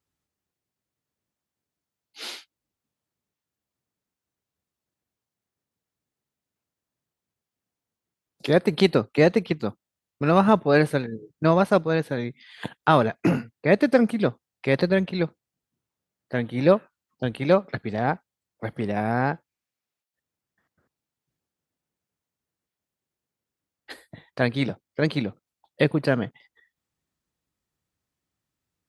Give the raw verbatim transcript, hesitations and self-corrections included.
Quédate quieto, quédate quieto. No vas a poder salir. No vas a poder salir. Ahora, quédate tranquilo, quédate tranquilo. Tranquilo, tranquilo. Respira, respira. Tranquilo, tranquilo. Escúchame.